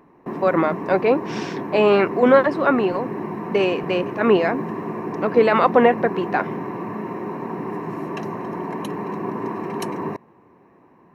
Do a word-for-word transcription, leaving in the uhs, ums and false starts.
forma, ¿ok? Eh, uno de sus amigos, de, de esta amiga, ok, le vamos a poner Pepita.